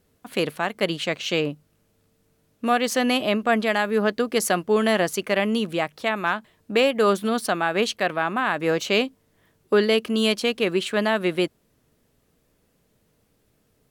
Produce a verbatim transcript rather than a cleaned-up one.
ફેરફાર કરી શકશે. મોરિસને એમ પણ જણાવ્યું હતું કે સંપૂર્ણ રસીકરણની વ્યાખ્યામાં બે ડોઝનો સમાવેશ કરવામાં આવ્યો છે. ઉલ્લેખનીય છે કે વિશ્વના વિવિધ